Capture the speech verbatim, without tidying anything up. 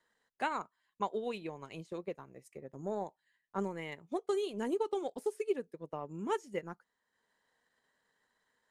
が、ま、多いような印象を受けたんですけれども、あのね、ほんとに何事も遅すぎるってことはマジでなく